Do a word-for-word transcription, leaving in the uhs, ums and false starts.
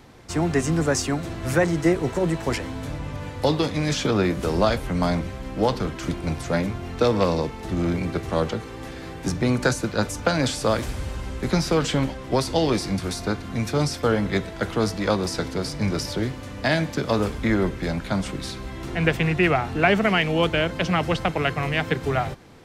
Des innovations validées au cours du projet. Although initially the life-remind water treatment train developed during the project is being tested at Spanish site, the consortium was always interested in transferring it across the other sectors industry and to other European countries. En definitiva, Life Remind Water es una apuesta por la economía circular.